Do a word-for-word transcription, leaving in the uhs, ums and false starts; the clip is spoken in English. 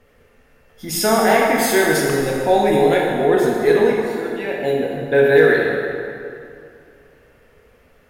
He saw active service in the Napoleonic Wars in Italy, Serbia, and Bavaria.